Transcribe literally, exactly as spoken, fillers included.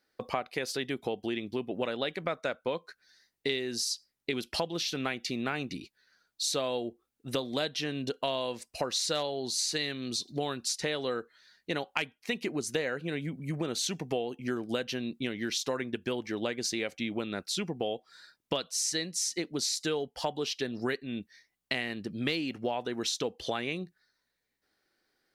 a podcast I do called Bleeding Blue. But what I like about that book is it was published in nineteen ninety. So the legend of Parcells, Sims, Lawrence Taylor, you know, I think it was there. You know, you, you win a Super Bowl, your legend, you know, you're starting to build your legacy after you win that Super Bowl. But since it was still published and written and made while they were still playing,